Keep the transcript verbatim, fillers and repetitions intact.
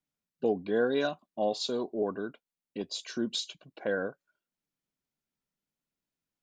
Bulgaria also ordered its troops to prepare